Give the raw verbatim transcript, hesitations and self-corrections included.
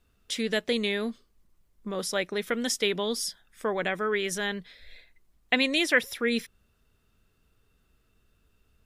two that they knew, most likely from the stables, for whatever reason. I mean, these are three